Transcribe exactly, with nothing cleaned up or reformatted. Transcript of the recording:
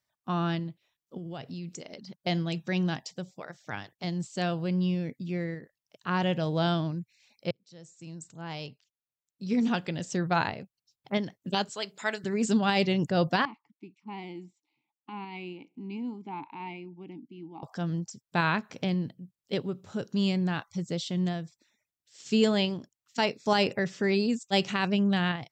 on what you did and like bring that to the forefront. And so when you you're at it alone, it just seems like you're not going to survive. And that's like part of the reason why I didn't go back, because I knew that I wouldn't be welcomed back, and it would put me in that position of feeling fight, flight, or freeze, like having that